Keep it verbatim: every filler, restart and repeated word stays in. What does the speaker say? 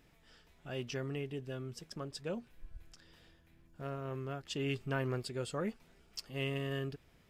I germinated them six months ago. Um, actually, nine months ago, sorry. And